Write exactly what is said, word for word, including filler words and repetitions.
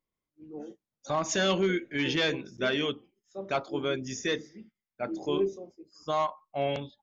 trente-cinq rue Eugène Dayot, quatre-vingt-dix-sept, quatre cent onze,